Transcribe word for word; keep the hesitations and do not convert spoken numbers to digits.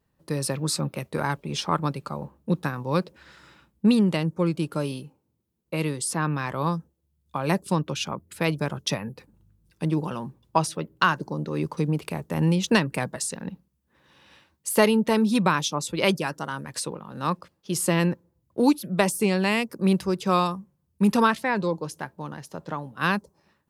kétezer-huszonkettő. április harmadika után volt, minden politikai erő számára a legfontosabb fegyver a csend, a nyugalom. Az, hogy átgondoljuk, hogy mit kell tenni, és nem kell beszélni. Szerintem hibás az, hogy egyáltalán megszólalnak, hiszen úgy beszélnek, minthogyha, mintha már feldolgozták volna ezt a traumát,